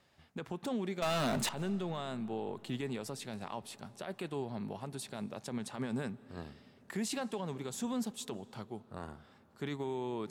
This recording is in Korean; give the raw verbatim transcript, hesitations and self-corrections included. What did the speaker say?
근데 보통 우리가 자는 동안 뭐 길게는 여섯 시간에서 아홉 시간, 짧게도 한 뭐 한두 시간 낮잠을 자면은 네. 그 시간 동안 우리가 수분 섭취도 못하고 어. 그리고